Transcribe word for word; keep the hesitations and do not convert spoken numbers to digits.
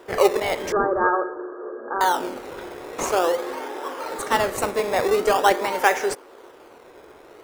open it, dry it out. Um, so it's kind of something that we don't like manufacturers